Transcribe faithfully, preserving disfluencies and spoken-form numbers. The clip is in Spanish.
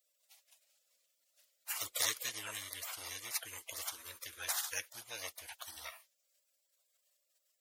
Fue poeta de una de las ciudades con el creciente más rápido de Turquía.